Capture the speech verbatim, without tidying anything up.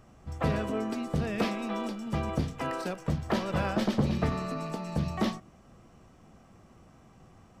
everything except what I need.